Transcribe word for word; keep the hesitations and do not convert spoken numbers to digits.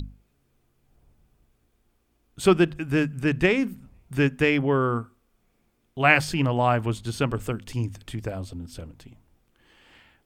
So the the the day that they were last seen alive was December thirteenth, two thousand seventeen.